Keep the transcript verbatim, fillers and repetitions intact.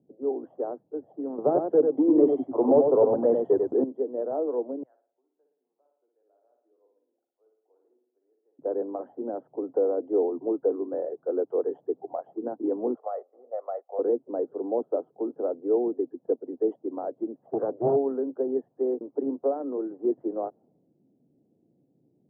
Eu și astăzi și învață bine și frumos românește. În general, România care în mașină ascultă radioul. Multă lume călătorește cu mașina. E mult mai bine, mai corect, mai frumos să asculți radioul decât să privești imagini. Și radioul încă este în prim planul vieții noastre.